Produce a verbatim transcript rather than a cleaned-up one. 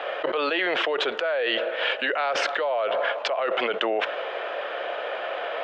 you're believing for today, you ask God to open the door.